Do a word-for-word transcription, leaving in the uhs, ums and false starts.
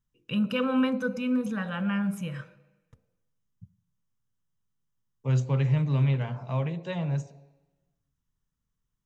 ¿En qué momento tienes la ganancia? Pues por ejemplo, mira, ahorita en este